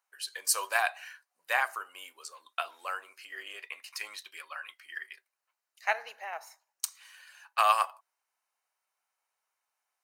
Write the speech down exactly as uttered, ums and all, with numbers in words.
And so that that for me was a, a learning period and continues to be a learning period. How did he pass? Uh,